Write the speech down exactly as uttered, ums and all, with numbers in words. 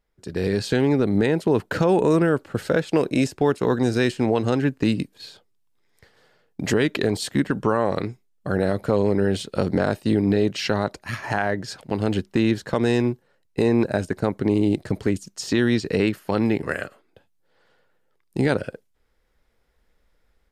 Today, assuming the mantle of co-owner of professional esports organization one hundred Thieves. Drake and Scooter Braun are now co-owners of Matthew Nadeshot Hags one hundred Thieves, come in, in as the company completes its Series A funding round. You gotta,